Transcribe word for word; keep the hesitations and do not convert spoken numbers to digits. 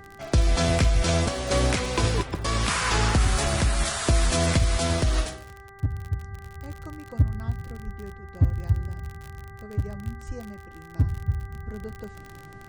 Eccomi con un altro video tutorial. Lo vediamo insieme prima. Il prodotto finito.